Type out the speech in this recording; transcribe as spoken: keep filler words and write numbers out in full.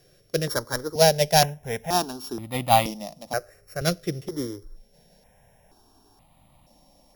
ประเด็นสำคัญก็คือว่าในการเผยแพร่หนังสือใดๆเนี่ยนะครับสำนักพิมพ์ที่ดี